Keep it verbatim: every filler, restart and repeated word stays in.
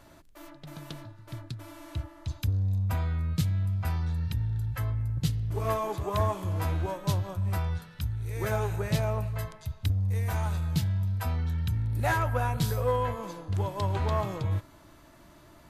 Whoa, whoa, whoa. Yeah. Well, well. Yeah. Now I know. Whoa, whoa.